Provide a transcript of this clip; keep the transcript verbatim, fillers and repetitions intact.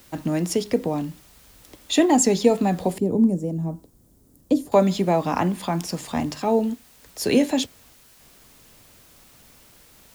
neunzig geboren. Schön, dass ihr euch hier auf meinem Profil umgesehen habt. Ich freue mich über eure Anfragen zur freien Trauung, zu Eheversprechen